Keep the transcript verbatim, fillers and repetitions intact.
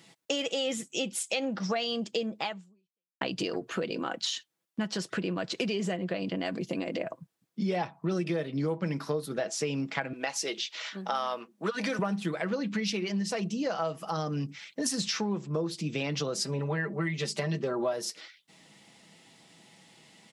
it is, it's ingrained in everything I do, pretty much. Not just pretty much, it is ingrained in everything I do. Yeah, really good. And you open and close with that same kind of message. Mm-hmm. Um, really good run through. I really appreciate it. And this idea of, um, and this is true of most evangelists. I mean, where, where you just ended there was,